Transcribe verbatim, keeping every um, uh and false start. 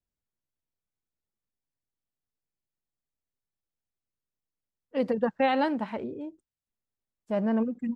ايه ده؟ ده فعلا ده حقيقي؟ يعني انا ممكن